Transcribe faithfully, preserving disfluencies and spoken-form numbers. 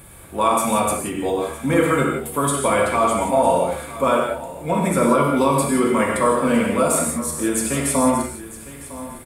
Lots and lots of people. You may have heard it first by Taj Mahal, but one of the things I love, love to do with my guitar playing and lessons is take songs